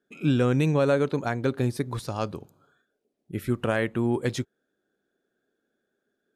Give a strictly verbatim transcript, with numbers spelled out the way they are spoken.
learning वाला अगर तुम एंगल कहीं से घुसा दो, if you try to educate